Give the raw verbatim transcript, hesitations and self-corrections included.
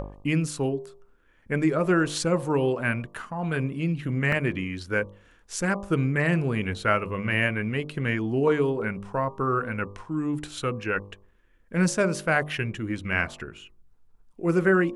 insult, and the other several and common inhumanities that sap the manliness out of a man and make him a loyal and proper and approved subject and a satisfaction to his masters, or the very